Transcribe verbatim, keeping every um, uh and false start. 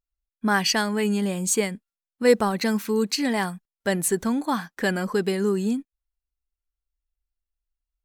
马上为您连线。为保证服务质量，本次通话可能会被录音。